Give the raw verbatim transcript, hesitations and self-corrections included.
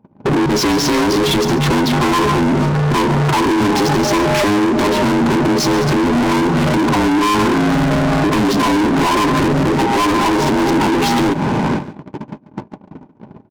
Sales is just a transfer from um, just a sales train that's from putting sales to the more and calling now and understanding the product and the product policy is understood.